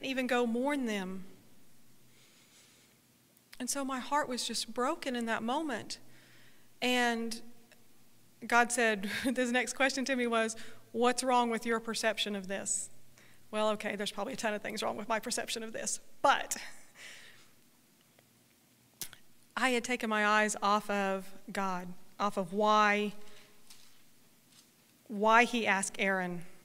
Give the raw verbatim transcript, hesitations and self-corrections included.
even go mourn them. And so my heart was just broken in that moment. And God said, this next question to me was, what's wrong with your perception of this? Well, okay, there's probably a ton of things wrong with my perception of this, but I had taken my eyes off of God, off of why, why he asked Aaron